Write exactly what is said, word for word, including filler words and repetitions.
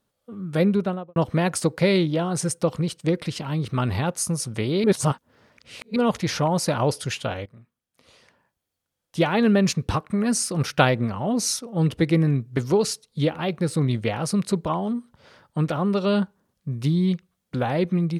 Wenn du dann aber noch merkst, okay, ja, es ist doch nicht wirklich eigentlich mein Herzensweg, ist immer noch die Chance auszusteigen. Die einen Menschen packen es und steigen aus und beginnen bewusst ihr eigenes Universum zu bauen und andere, die bleiben in